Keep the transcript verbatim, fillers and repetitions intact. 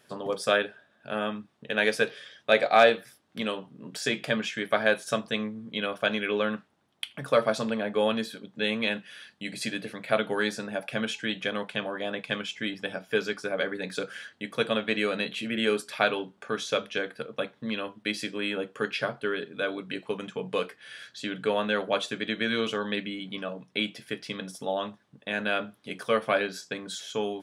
on the website. Um, and like I said, like I've, you know, say chemistry, if I had something, you know, if I needed to learn and clarify something, I go on this thing and you can see the different categories, and they have chemistry, general chem, organic chemistry, they have physics, they have everything. So you click on a video, and each video is titled per subject, like, you know, basically like per chapter, that would be equivalent to a book. So you would go on there, watch the video. Videos are maybe, you know, eight to fifteen minutes long, and um, it clarifies things so